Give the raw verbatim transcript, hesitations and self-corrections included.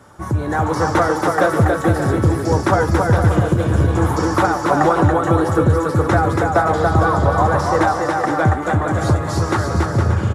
And I was a first, discussing the bitches we do for a purse, discussing the niggas we do for the clout. I'm one, one, realest, the realest, the vouch, the vouch, the vouch, but all that shit out, you got, you got my shit.